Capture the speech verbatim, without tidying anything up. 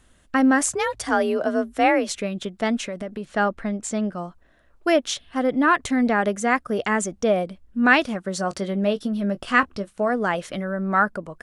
I must now tell you of a very strange adventure that befell Prince Zingle, which, had it not turned out exactly as it did, might have resulted in making him a captive for life in a remarkable